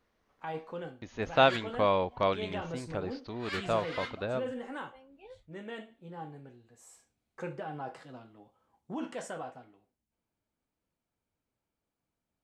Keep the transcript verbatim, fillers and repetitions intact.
ايقونن E você sabe em qual, qual linha assim que ela estuda e tal, o foco dela? نمن إنا نملس كردأنا كخلال له والكسبات له